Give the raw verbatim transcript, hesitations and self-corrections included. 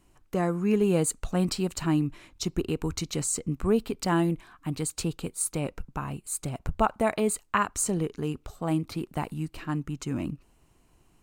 there really is plenty of time to be able to just sit and break it down and just take it step by step. But there is absolutely plenty that you can be doing.